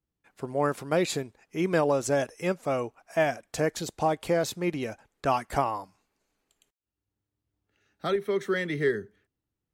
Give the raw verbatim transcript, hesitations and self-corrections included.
For more information, email us at info at texas podcast media dot com. Howdy folks, Randy here.